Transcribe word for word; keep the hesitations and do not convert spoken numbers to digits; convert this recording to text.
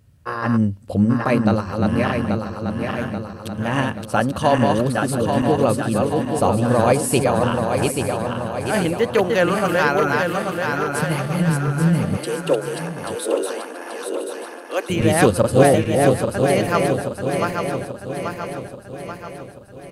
อันผมไปตลาดแล้วเนี้ยไปตลาดแล้วเนี้ยไปตลาดแล้วนะฮะสันคอหมูสันคอพวกเรากินสองร้อยสิบร้อยสิบถ้าเห็นเจ๊จงแกลดราคาแล้วนะแสดงแน่นอนเจ๊จงเอาส่วนไหลก็ดีแล้วส่วนสะโพกส่วนสะโพกเจ๊ทำมาทำมาทำมาทำ